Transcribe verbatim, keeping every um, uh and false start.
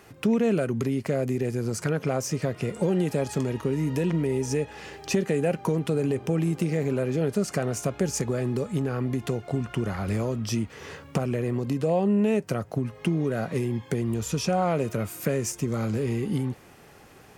La rubrica di Rete Toscana Classica che ogni terzo mercoledì del mese cerca di dar conto delle politiche che la regione toscana sta perseguendo in ambito culturale. Oggi parleremo di donne, tra cultura e impegno sociale, tra festival e in